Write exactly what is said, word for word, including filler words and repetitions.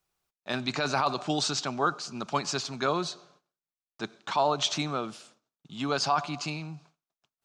And because of how the pool system works and the point system goes, the college team of U S hockey team